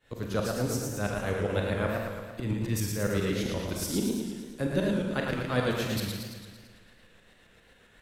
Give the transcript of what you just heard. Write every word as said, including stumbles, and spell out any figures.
of adjustments that I want to have in this variation of the scene, and then I can either choose